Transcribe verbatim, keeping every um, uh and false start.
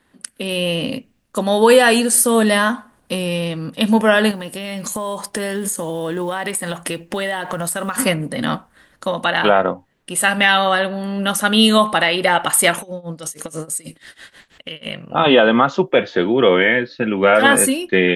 Eh, como voy a ir sola, eh, es muy probable que me quede en hostels o lugares en los que pueda conocer más gente, ¿no? Como para, Claro. quizás me hago algunos amigos para ir a pasear juntos y cosas así. Eh, Ah, y además súper seguro, ¿eh? Ese lugar, ah, sí. este,